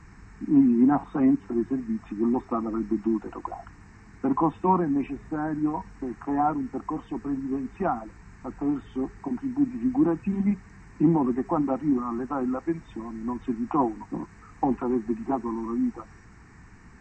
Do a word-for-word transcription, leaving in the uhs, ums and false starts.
in assenza dei servizi che lo Stato avrebbe dovuto erogare. Per costoro è necessario eh, creare un percorso previdenziale attraverso contributi figurativi, in modo che quando arrivano all'età della pensione non si ritrovino, oltre ad aver dedicato la loro vita